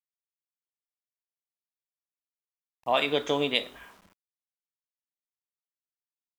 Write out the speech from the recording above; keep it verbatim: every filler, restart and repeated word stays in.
好，一个中一点。